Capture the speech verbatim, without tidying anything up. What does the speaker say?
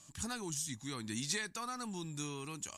편하게 오실 수 있고요. 이제 이제 떠나는 분들은